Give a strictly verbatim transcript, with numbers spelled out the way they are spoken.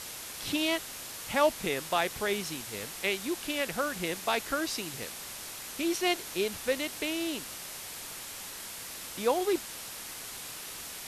can't help him by praising him, and you can't hurt him by cursing him. He's an infinite being. The only